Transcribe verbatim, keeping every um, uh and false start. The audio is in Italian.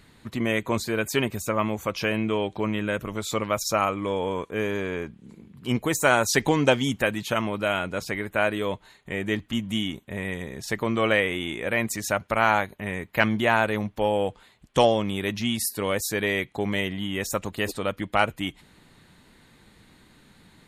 Ultime considerazioni che stavamo facendo con il professor Vassallo, eh, in questa seconda vita, diciamo, da, da segretario eh, del P D, eh, secondo lei Renzi saprà eh, cambiare un po' toni, registro, essere, come gli è stato chiesto da più parti,